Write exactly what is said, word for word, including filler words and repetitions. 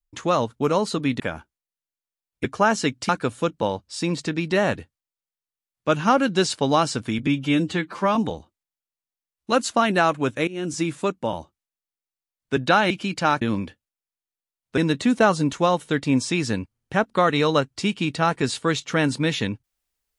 twelve would also be Taka. The classic Taka football seems to be dead. But how did this philosophy begin to crumble? Let's find out with A N Z Football. The Daiki Taka doomed. In the two thousand twelve thirteen season, Pep Guardiola Tiki Taka's first transmission